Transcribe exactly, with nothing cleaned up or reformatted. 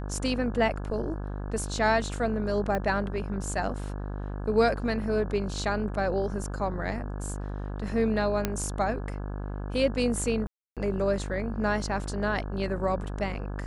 Stephen Blackpool, discharged from the mill by Bounderby himself, the workman who had been shunned by all his comrades, to whom no one spoke. He had been seen loitering night after night near the robbed bank.